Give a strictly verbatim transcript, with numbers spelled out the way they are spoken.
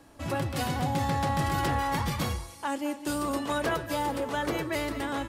अरे तू मोरा प्यार वाली में ना